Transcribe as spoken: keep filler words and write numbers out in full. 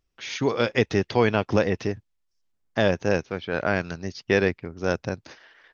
Şu e, eti, toynakla eti. Evet evet boş ver. Aynen hiç gerek yok zaten.